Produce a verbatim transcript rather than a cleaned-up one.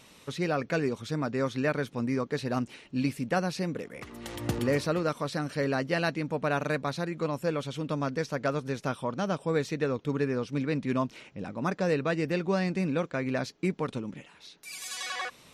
Sí, el alcalde de José Mateos le ha respondido que serán licitadas en breve. Le saluda José Ángel Ayala. Tiempo para repasar y conocer los asuntos más destacados de esta jornada, jueves siete de octubre de dos mil veintiuno, en la comarca del Valle del Guadalentín, Lorca Águilas y Puerto Lumbreras.